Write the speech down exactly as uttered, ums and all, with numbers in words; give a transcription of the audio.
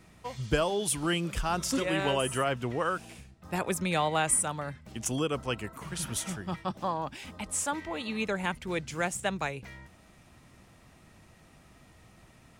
Bells ring constantly yes. while I drive to work. That was me all last summer. It's lit up like a Christmas tree. At some point, you either have to address them by